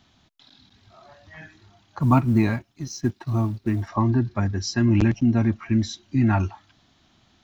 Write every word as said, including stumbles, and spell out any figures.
Kabardia is said to have been founded by the semi-legendary Prince Inal.